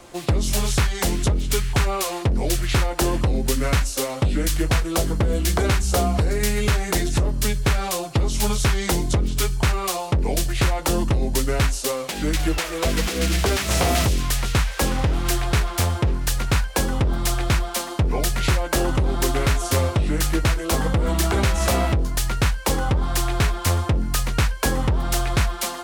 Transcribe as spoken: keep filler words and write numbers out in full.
Just wanna see you touch the ground. Don't be shy, girl, go bonanza. Shake your body like a belly dancer. Hey ladies, drop it down. Just wanna see you touch the ground. Don't be shy, girl, go bonanza. Shake your body like a belly dancer. Don't be shy, girl, go bonanza. Shake your body like a belly dancer.